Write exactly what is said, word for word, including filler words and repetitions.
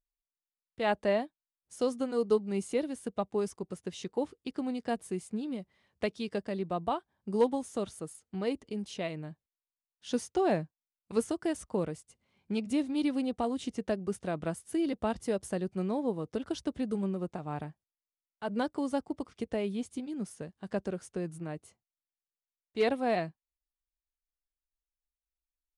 Пятое. Созданы удобные сервисы по поиску поставщиков и коммуникации с ними, такие как Alibaba, Global Sources, Made in China. Шестое. Высокая скорость. Нигде в мире вы не получите так быстро образцы или партию абсолютно нового, только что придуманного товара. Однако у закупок в Китае есть и минусы, о которых стоит знать. Первое.